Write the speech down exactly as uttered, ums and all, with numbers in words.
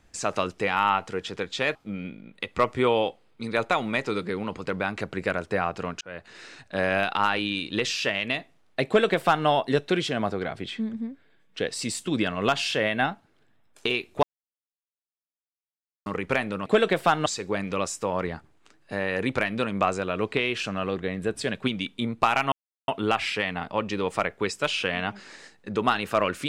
stato al teatro, eccetera, eccetera, mh, è proprio in realtà un metodo che uno potrebbe anche applicare al teatro, cioè eh, hai le scene, è quello che fanno gli attori cinematografici, mm-hmm. cioè si studiano la scena e non riprendono quello che fanno seguendo la storia, eh, riprendono in base alla location, all'organizzazione, quindi imparano la scena. Oggi devo fare questa scena, domani farò il film